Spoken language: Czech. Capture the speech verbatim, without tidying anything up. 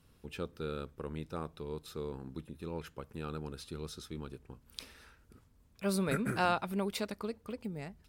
Učat promítá to, co buď dělal špatně, anebo nestihl se svýma dětma. Rozumím. A vnoučata, kolik, kolik jim je?